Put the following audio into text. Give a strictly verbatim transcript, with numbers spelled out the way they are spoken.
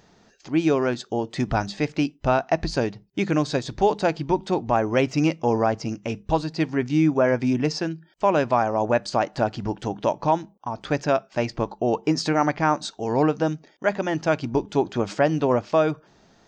three euros or two pounds fifty per episode. You can also support Turkey Book Talk by rating it or writing a positive review wherever you listen. Follow via our website turkey book talk dot com, our Twitter, Facebook or Instagram accounts, or all of them. Recommend Turkey Book Talk to a friend or a foe.